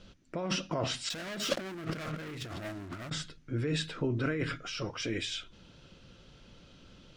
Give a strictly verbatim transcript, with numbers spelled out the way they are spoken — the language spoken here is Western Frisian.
Pas ast sels oan 'e trapeze hongen hast, witst hoe dreech soks is.